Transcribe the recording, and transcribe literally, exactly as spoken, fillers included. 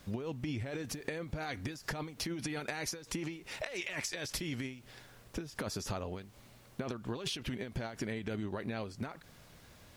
will be headed to Impact this coming Tuesday on Access T V, A X S T V, to discuss his title win. Now, the relationship between Impact and A E W right now is not